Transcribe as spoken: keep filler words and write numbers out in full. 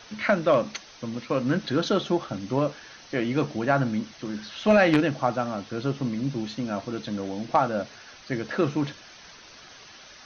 看到怎么说，能折射出很多就一个国家的民，就说来有点夸张啊，折射出民族性啊或者整个文化的这个特殊